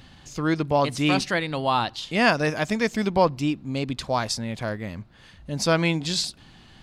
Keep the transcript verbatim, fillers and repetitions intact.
threw the ball it's deep. It's frustrating to watch. Yeah, they, I think they threw the ball deep maybe twice in the entire game. And so, I mean, just